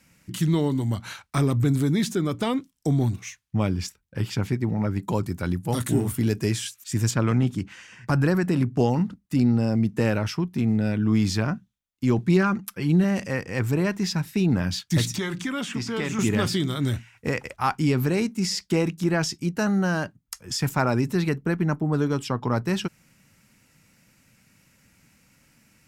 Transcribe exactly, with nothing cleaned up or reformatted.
κοινό όνομα. Αλλά Μπενβενίστε Νατάν ο μόνος. Μάλιστα. Έχεις αυτή τη μοναδικότητα λοιπόν. Ακριβώς. Που οφείλεται ίσως στη Θεσσαλονίκη. Παντρεύεται λοιπόν την μητέρα σου, την Λουίζα, η οποία είναι Εβραία της Αθήνας. Της Κέρκυρας, η οποία ζούσε στην Αθήνα, ναι. Ε, οι Εβραίοι της Κέρκυρας ήταν Σεφαραδίτες, γιατί πρέπει να πούμε εδώ για τους ακροατές